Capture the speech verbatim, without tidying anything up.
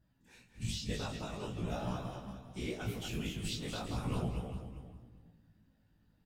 Du cinéma parlant de l'art, et a fortiori du cinéma parlant